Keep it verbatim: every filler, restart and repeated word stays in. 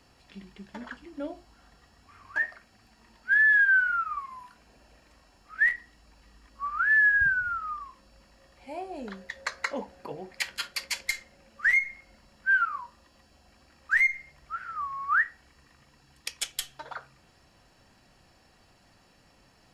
No. Hey. Oh, go.